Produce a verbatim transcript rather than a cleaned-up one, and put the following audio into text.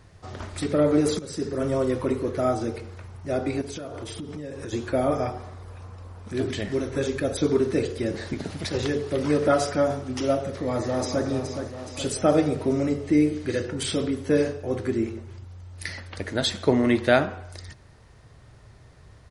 Připravili jsme si pro něho několik otázek. Já bych je třeba postupně říkal a vy Dobře. budete říkat, co budete chtět. Takže první otázka by byla taková zásadní. Představení komunity, kde působíte, od kdy? Tak naše komunita